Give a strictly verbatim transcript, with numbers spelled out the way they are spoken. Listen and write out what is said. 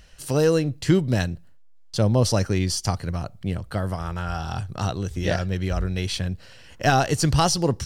flailing tube men. So most likely he's talking about, you know, Carvana, uh, Lithia, yeah. maybe AutoNation. Uh, it's impossible to